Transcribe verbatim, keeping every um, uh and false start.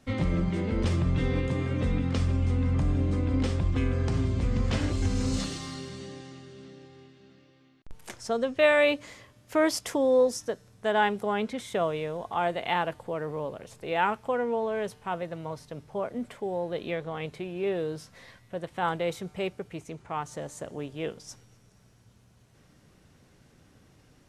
So the very first tools that, that I'm going to show you are the add-a-quarter rulers. The add-a-quarter ruler is probably the most important tool that you're going to use for the foundation paper piecing process that we use.